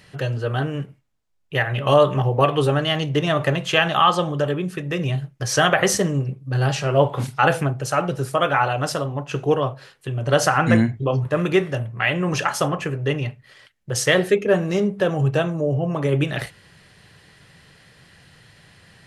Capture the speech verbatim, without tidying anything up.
كان زمان يعني اه ما هو برضه زمان يعني الدنيا ما كانتش يعني اعظم مدربين في الدنيا، بس انا بحس ان ملهاش علاقه. عارف، ما انت ساعات بتتفرج على مثلا ماتش كوره في المدرسه عندك امم. تبقى مهتم جدا مع انه مش احسن ماتش في الدنيا، بس هي الفكره ان انت مهتم وهم جايبين